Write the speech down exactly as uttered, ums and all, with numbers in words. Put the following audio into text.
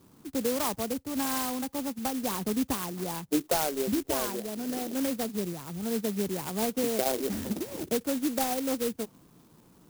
d'Europa, ho detto una, una cosa sbagliata, d'Italia. D'Italia, d'Italia, d'Italia. Non, è, non esageriamo, non esageriamo, è che è così bello che